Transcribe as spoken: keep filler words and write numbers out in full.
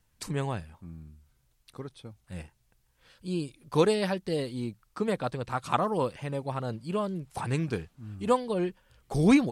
투명화예요. 음. 그렇죠. 예. 이 거래할 때 이 금액 같은 거 다 가로로 해내고 하는 이런 관행들 음. 이런 걸 거의